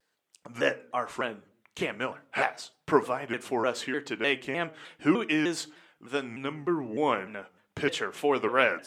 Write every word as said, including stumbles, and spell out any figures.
that our friend Cam Miller has provided for us here today. Cam, who is the number one pitcher for the Reds?